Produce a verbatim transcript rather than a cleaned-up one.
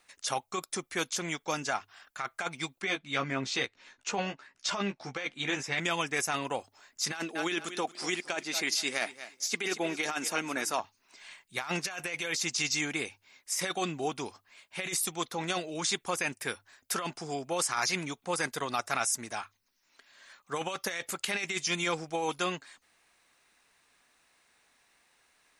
적극 투표층 유권자 각각 육백여 명씩 총 천구백칠십삼 명을 대상으로 지난 오일부터 구일까지 실시해 십일 공개한 설문에서 양자 대결 시 지지율이 세 곳 모두 해리스 부통령 오십 퍼센트, 트럼프 후보 사십육 퍼센트로 나타났습니다. 로버트 F. 케네디 주니어 후보 등